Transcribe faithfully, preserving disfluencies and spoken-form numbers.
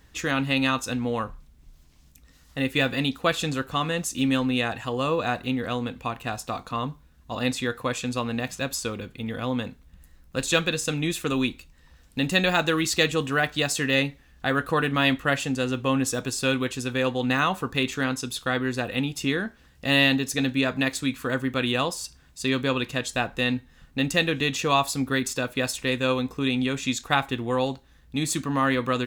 Patreon hangouts, and more. And if you have any questions or comments, email me at hello at in your element podcast dot com. I'll answer your questions on the next episode of In Your Element. Let's jump into some news for the week. Nintendo had their rescheduled Direct yesterday. I recorded my impressions as a bonus episode, which is available now for Patreon subscribers at any tier, and it's going to be up next week for everybody else, so you'll be able to catch that then. Nintendo did show off some great stuff yesterday, though, including Yoshi's Crafted World, New Super Mario Bros.